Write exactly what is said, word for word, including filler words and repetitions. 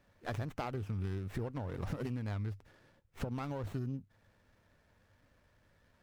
Altså han startede som fjorten år eller inden nærmest. For mange år siden.